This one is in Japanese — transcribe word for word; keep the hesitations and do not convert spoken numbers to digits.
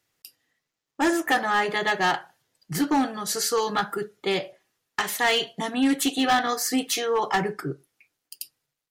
わずかの間だが、ズボンの裾をまくって、浅い波打ち際の水中を歩く。